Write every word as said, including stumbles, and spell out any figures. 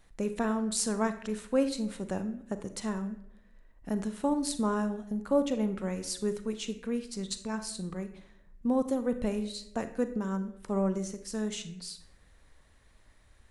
They found Sir Ratcliffe waiting for them at the town, and the fond smile and cordial embrace with which he greeted Glastonbury more than repaid that good man for all his exertions.